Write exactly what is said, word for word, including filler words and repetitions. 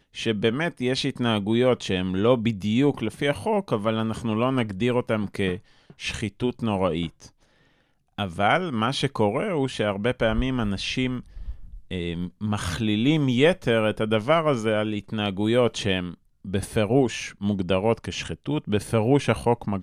שבאמת יש התנהגויות שהן לא בדיוק לפי החוק, אבל אנחנו לא נגדיר אותן כשחיתות נוראית. אבל מה שקורה הוא שהרבה פעמים אנשים אה, מכלילים יתר את הדבר הזה על התנהגויות שהן בפירוש מוגדרות כשחיתות, בפירוש החוק